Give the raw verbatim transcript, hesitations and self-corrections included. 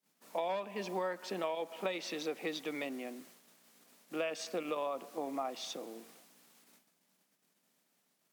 all his works in all places of his dominion. Bless the Lord, O my soul.